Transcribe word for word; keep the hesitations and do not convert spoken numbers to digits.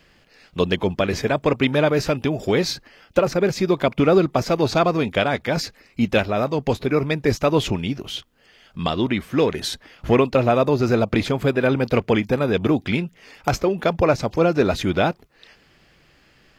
donde comparecerá por primera vez ante un juez tras haber sido capturado el pasado sábado en Caracas y trasladado posteriormente a Estados Unidos. Maduro y Flores fueron trasladados desde la prisión federal metropolitana de Brooklyn hasta un campo a las afueras de la ciudad,